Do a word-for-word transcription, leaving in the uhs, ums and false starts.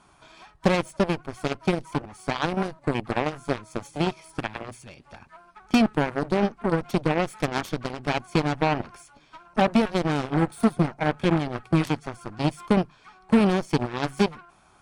predstavi posetiocima sajma koji dolaze sa svih strana sveta. Tim povodom, uoči dolaska naše delegacije na Vonax, objavljena je luksuzno opremljena knjižica sa diskom koji nosi naziv